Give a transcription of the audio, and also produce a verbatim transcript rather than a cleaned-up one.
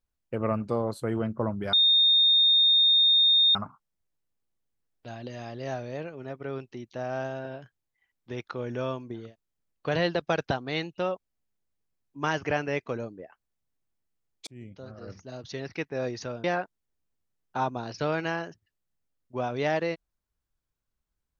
De pronto soy buen colombiano. Dale, dale, a ver, una preguntita de Colombia. ¿Cuál es el departamento más grande de Colombia? Sí, a ver. Entonces, las opciones que te doy son Amazonas, Guaviare,